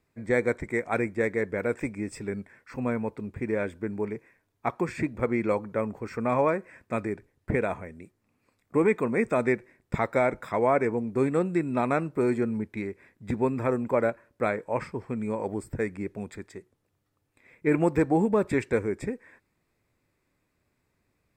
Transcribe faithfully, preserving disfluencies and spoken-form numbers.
জায়গা থেকে আরেক জায়গায় বেড়াতে গিয়েছিলেন সময় মতন ফিরে আসবেন বলে। আকস্মিকভাবেই লকডাউন ঘোষণা হওয়ায় তাদের ফেরা হয়নি। ক্রমে ক্রমে তাদের থাকার, খাওয়ার এবং দৈনন্দিন নানান প্রয়োজন মিটিয়ে জীবনধারণ করা প্রায় অসহনীয় অবস্থায় গিয়ে পৌঁছেছে। এর মধ্যে বহুবার চেষ্টা হয়েছে